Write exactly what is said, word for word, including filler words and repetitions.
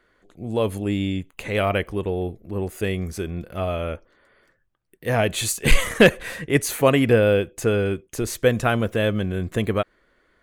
lovely, chaotic little little things, and uh, yeah, it just it's funny to to to spend time with them and then think about